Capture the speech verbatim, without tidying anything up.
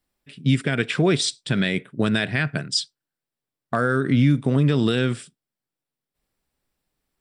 you've got a choice to make when that happens. Are you going to live